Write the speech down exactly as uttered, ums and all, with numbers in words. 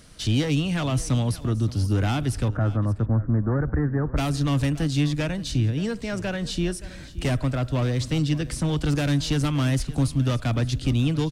E aí, em relação aos produtos duráveis, que é o caso da nossa consumidora, prevê o prazo de noventa dias de garantia. Ainda tem as garantias, que é a contratual e a estendida, que são outras garantias a mais que o consumidor acaba adquirindo ou